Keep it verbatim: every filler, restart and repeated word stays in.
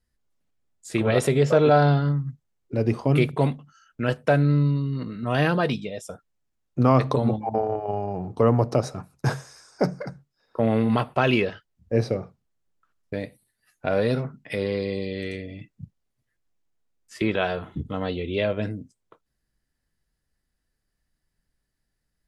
Sí, como la, parece que esa es la... la Que es Tijón. como- no es tan... No es amarilla esa. No, es Es como como, color mostaza. como más pálida. Eso. Sí. A ver, eh, sí, la, la mayoría ven.